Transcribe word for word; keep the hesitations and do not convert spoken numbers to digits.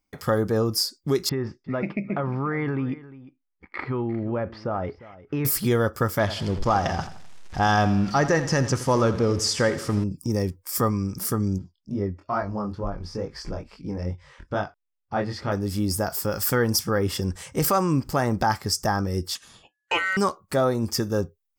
Pro Builds, which is like a really cool website if you're a professional player. Um, I don't tend to follow builds straight from, you know, from, from, you know, item one to item six, like, you know, but I just kind of use that for, for inspiration. If I'm playing Bacchus damage, I'm not going to the